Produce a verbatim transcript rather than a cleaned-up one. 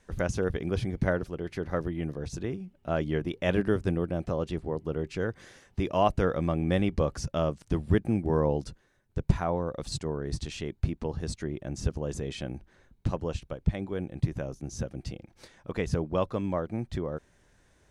professor of English and Comparative Literature at Harvard University. Uh, you're the editor of the Norton Anthology of World Literature, the author, among many books, of The Written World, The Power of Stories to Shape People, History, and Civilization, published by Penguin in two thousand seventeen. Okay, so welcome, Martin, to our